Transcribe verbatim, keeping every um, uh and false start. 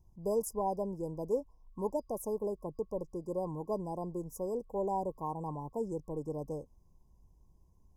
பெல்ஸ்வாதம் என்பது முகத்தசைகளை கட்டுப்படுத்துகிற முக நரம்பின் செயல் கோளாறு காரணமாக ஏற்படுகிறது.